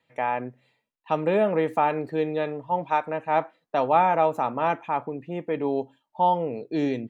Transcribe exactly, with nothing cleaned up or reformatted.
การทำเรื่องรีฟันคืนเงินห้องพักนะครับแต่ว่าเราสามารถพาคุณพี่ไปดูห้องอื่น